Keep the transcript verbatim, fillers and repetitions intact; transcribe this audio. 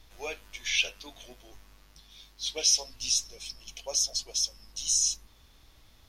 Bois du Château Grosbeau, soixante-dix-neuf mille trois cent soixante-dix